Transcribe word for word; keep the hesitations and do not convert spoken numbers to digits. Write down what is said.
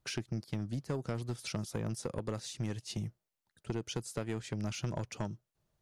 Krzyknikiem witał każdy wstrząsający obraz śmierci, który przedstawiał się naszym oczom.